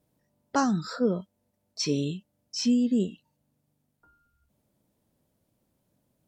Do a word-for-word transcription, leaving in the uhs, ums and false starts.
棒喝即激励。